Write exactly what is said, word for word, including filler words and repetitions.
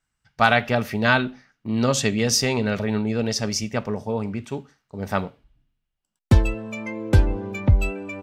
para que al final no se viesen en el Reino Unido en esa visita por los Juegos Invictus. Comenzamos.